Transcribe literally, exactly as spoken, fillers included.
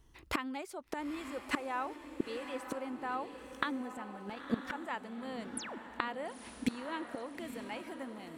थांनाय सप्तानि जोबथायाव बे रेस्टुरेन्टाव आं मोजां मोननाय ओंखाम जादोंमोन आरो बियो आंखौ गोजोननाय होदोंमोन।